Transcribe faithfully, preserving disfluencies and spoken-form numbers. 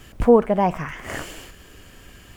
พูดก็ได้ค่ะ